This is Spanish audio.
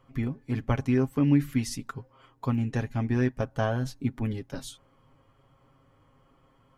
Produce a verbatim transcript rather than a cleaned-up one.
El partido fue muy físico, con intercambio de patadas y puñetazos.